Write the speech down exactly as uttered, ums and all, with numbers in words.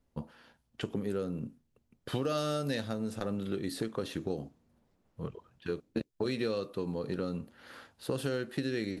조금 이런 불안해하는 사람들도 있을 것이고, 어, 저- 오히려 또 뭐 이런 소셜 피드백이